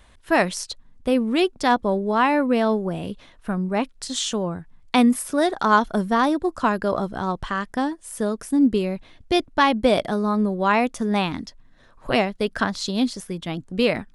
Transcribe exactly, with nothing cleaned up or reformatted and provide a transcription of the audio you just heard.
First, they rigged up a wire railway from wreck to shore and slid off a valuable cargo of alpaca, silks, and beer bit by bit along the wire to land, where they conscientiously drank the beer.